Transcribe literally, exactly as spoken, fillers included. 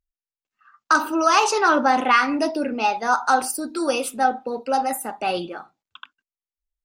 Aflueix en el barranc de Turmeda al sud-oest del poble de Sapeira.